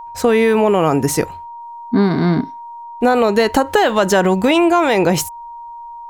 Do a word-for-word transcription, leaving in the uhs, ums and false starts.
そういうものなんですよ。うんうん。なので例えばじゃあログイン画面が